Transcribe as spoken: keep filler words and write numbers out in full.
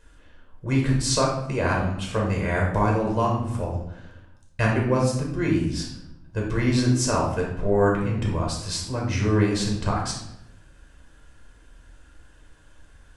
We could suck the atoms from the air by the lungful, and it was the breeze, the breeze itself that poured into us this luxurious intoxication.